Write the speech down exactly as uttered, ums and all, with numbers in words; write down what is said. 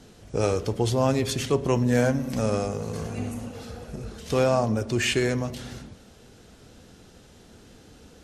To pozvání přišlo pro mě, to já netuším.